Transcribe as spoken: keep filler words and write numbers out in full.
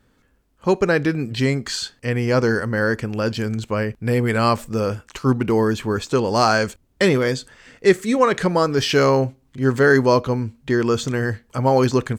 Hoping I didn't jinx any other American legends by naming off the troubadours who are still alive. Anyways, if you want to come on the show, you're very welcome, dear listener. I'm always looking